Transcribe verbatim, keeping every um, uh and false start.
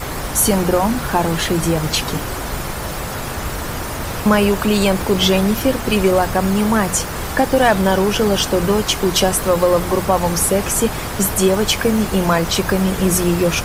Синдром хорошей девочки. Мою клиентку Дженнифер привела ко мне мать, которая обнаружила, что дочь участвовала в групповом сексе с девочками и мальчиками из ее школы.